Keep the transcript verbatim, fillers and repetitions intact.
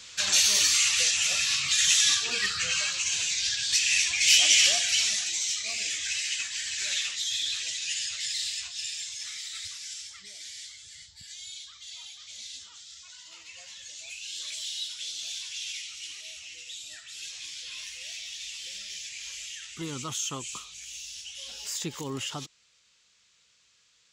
প্রিয় দর্শক, শ্রীকোল